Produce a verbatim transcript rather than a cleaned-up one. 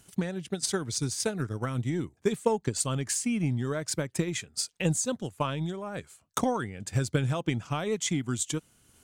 management services centered around you. They focus on exceeding your expectations and simplifying your life. Corient has been helping high achievers just